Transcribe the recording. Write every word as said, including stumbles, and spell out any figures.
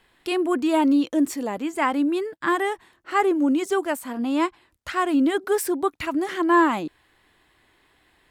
केम्ब'डियानि ओनसोलारि जारिमिन आरो हारिमुनि जौगासारनाया थारैनो गोसो बोगथाबनो हानाय!